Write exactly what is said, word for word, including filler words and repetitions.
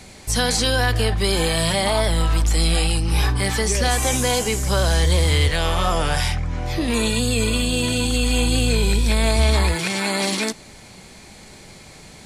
Told you I could be everything. If it's yes. love, then baby, put it on me.